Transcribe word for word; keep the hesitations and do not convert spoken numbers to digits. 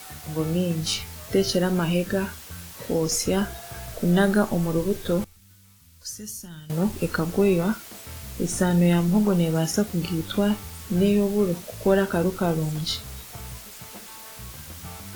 ngo mingi kutekera amahega kwosya kunaga omu rubuto kusesano ekagweywa esano ya muhogo nebaasa kugiitwa n'ey'oburo kukora karu karungi